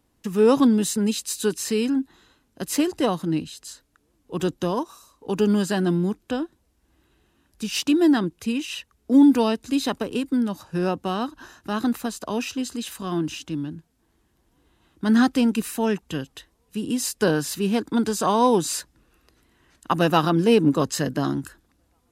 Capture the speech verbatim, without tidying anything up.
Schwören müssen, nichts zu erzählen, erzählte auch nichts. Oder doch? Oder nur seiner Mutter? Die Stimmen am Tisch, undeutlich, aber eben noch hörbar, waren fast ausschließlich Frauenstimmen. Man hatte ihn gefoltert. Wie ist das? Wie hält man das aus? Aber er war am Leben, Gott sei Dank.